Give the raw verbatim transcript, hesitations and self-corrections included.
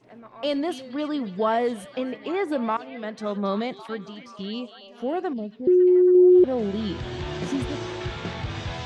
And this really was and is a monumental moment for D T, for the Mercury and for the league. This is the